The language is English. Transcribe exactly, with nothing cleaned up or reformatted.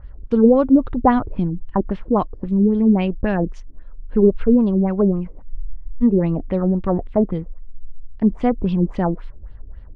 The Lord looked about him at the flocks of newly made birds, who were preening their wings, wondering at their own bright feathers, and said to himself,